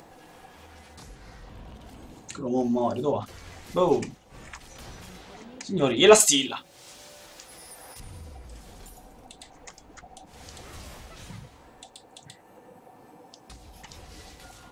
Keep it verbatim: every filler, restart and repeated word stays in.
Come on, muori, dove va? Boom. Signori, e la stilla.